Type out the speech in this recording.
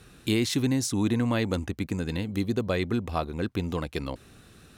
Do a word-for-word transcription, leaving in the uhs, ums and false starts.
യേശുവിനെ സൂര്യനുമായി ബന്ധിപ്പിക്കുന്നതിനെ വിവിധ ബൈബിൾ ഭാഗങ്ങൾ പിന്തുണയ്ക്കുന്നു.